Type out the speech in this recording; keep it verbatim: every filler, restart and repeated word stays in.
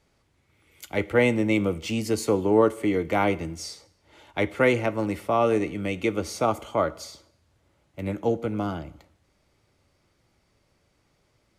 I pray in the name of Jesus, O Lord, for your guidance. I pray, Heavenly Father, that you may give us soft hearts and an open mind.